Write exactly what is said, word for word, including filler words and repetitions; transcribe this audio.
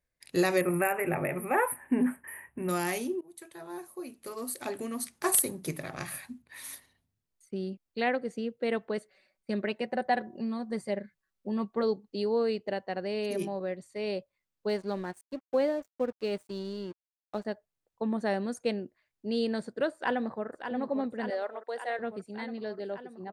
La verdad de la verdad, no, no hay mucho trabajo y todos, algunos hacen que trabajan. Sí, claro que sí, pero pues siempre hay que tratar, ¿no? De ser uno productivo y tratar de Sí, moverse, pues lo más que puedas, porque sí, o sea, como sabemos que n- ni nosotros, a lo mejor, uno como emprendedor no puede estar en la oficina, ni los de la oficina